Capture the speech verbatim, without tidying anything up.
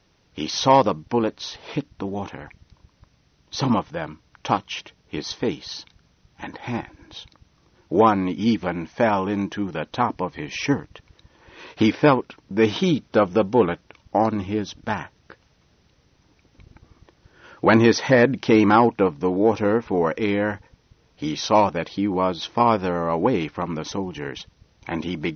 He saw the bullets hit the water. Some of them touched his face and hands. One even fell into the top of his shirt. He felt the heat of the bullet on his back. When his head came out of the water for air, he saw that he was farther away from the soldiers, and he began